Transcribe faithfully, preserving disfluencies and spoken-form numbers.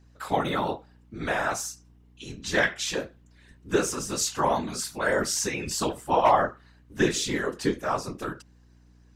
corneal mass ejection. This is the strongest flare seen so far this year of two thousand thirteen.